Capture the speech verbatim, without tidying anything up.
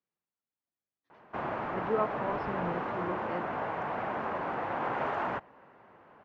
But you of course need to look at